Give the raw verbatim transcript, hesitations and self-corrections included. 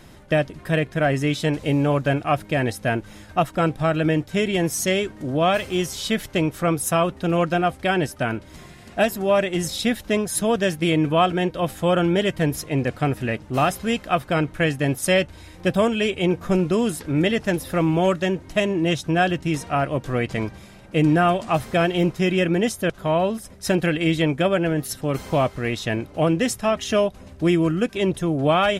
that characterization in northern Afghanistan. Afghan parliamentarians say war is shifting from south to northern Afghanistan. As war is shifting, so does the involvement of foreign militants in the conflict. Last week, Afghan president said that only in Kunduz, militants from more than ten nationalities are operating. And now, Afghan Interior Minister calls Central Asian governments for cooperation. On this talk show, we will look into why